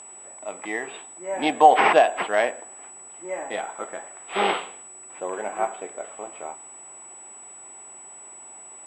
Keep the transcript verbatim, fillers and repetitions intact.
of gears? Yeah. You need both sets, right? Yeah. Yeah, okay. So we're going to have to take that clutch off.